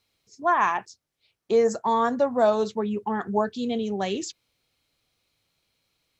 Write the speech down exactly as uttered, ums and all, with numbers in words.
flat is on the rows where you aren't working any lace.